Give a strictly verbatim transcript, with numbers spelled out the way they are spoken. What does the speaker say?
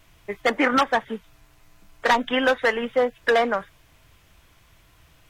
sentirnos así, tranquilos, felices, plenos.